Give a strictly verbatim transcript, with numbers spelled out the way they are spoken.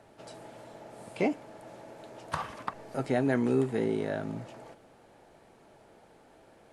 Okay. Okay, I'm going to move a... Um,